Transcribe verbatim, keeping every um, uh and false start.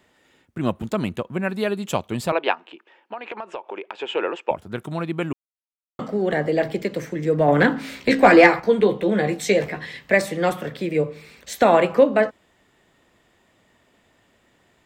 Primo appuntamento venerdì alle diciotto in Sala Bianchi. Monica Mazzoccoli, assessore allo sport del Comune di Belluno. Cura dell'architetto Fulvio Bona, il quale ha condotto una ricerca presso il nostro archivio storico